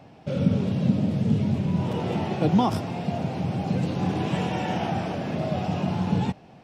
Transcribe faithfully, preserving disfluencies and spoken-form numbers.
Het mag.